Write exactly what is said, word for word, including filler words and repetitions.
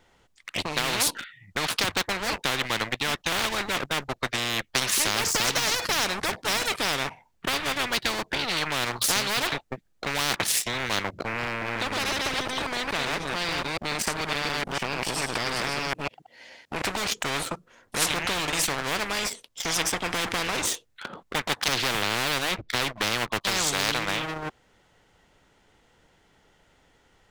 e tal. Aham. Eu fiquei até com vontade, mano. Me deu até água da, da boca de pensar, Então sabe? pede aí, cara. Então pede, cara. Provavelmente eu vou pedir, mano. Sim, Agora, com a, sim, mano, com. então pede pra mim também, cara. Vai bem saboreado. Muito gostoso. Não tô tão liso agora, mas se você quiser comprar aí pra nós, Uma coquinha gelada, né? Cai bem, uma coquinha zero, né?